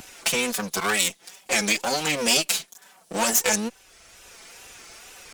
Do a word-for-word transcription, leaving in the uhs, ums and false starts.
came from three, and the only make was a